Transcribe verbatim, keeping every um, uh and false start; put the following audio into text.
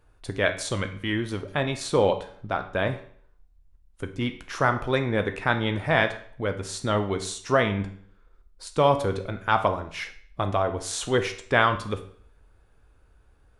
to get summit views of any sort that day. The deep trampling near the canyon head, where the snow was strained, started an avalanche, and I was swished down to the